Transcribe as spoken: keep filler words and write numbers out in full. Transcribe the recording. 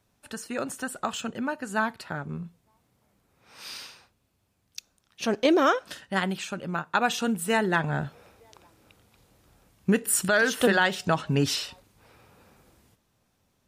dass wir uns das auch schon immer gesagt haben. Schon immer? Ja, nicht schon immer, aber schon sehr lange. Mit zwölf vielleicht noch nicht.